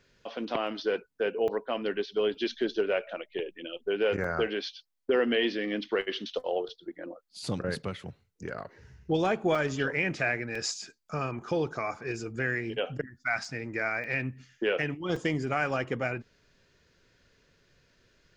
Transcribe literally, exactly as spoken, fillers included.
oftentimes that that overcome their disabilities just because they're that kind of kid. You know, they're that, yeah. they're just they're amazing inspirations to all of us to begin with. Something right. special. Yeah. Well, likewise, your antagonist, um, Kolikoff, is a very, yeah. very fascinating guy. And yeah. and one of the things that I like about it